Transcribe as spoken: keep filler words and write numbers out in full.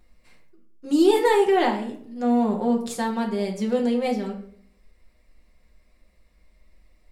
見えないぐらいの大きさまで自分のイメージを